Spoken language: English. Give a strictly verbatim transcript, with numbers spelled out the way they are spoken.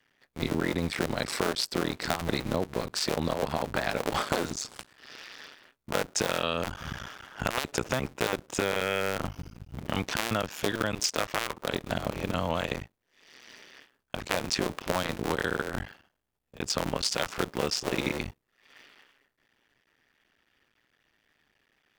me reading through my first three comedy notebooks, you'll know how bad it was. But uh, I like to think that uh, I'm kind of figuring stuff out right now. You know, I, I've gotten to a point where it's almost effortlessly